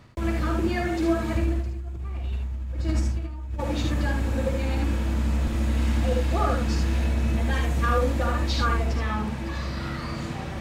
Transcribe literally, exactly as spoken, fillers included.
want to come here and do our heavy lifting for pay, which is, you know, what we should have done from the beginning. It worked, and that is how we got Chinatown.